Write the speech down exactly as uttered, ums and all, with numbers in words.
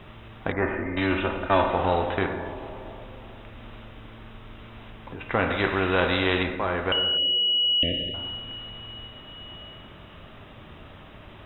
I guess you use alcohol too. Just trying to get rid of that E eighty-five.